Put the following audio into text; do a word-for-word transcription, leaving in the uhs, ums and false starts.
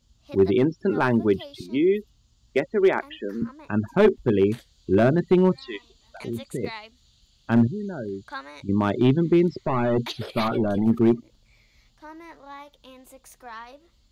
with the instant language to use, get a reaction, and, and hopefully learn a thing or two that will stick. And who knows, comment. You might even be inspired to start learning Greek. Comment, like, and subscribe.